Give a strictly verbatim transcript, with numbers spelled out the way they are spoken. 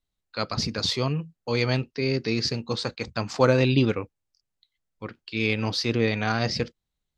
capacitación, obviamente te dicen cosas que están fuera del libro, porque no sirve de nada decir